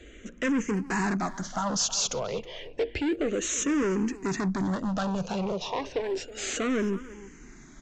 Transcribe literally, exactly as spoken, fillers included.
everything bad about the Faust story, that people assumed it had been written by Nathaniel Hawthorne's son,